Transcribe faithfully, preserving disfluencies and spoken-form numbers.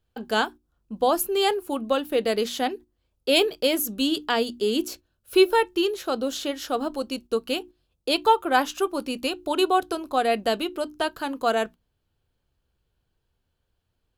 প্রজ্ঞা, Bosnian football federation NSBIH ফিফার তিন সদস্যের সভাপতিত্বকে একক রাষ্ট্রপতিতে পরিবর্তন করার দাবি প্রত্যাখ্যান করার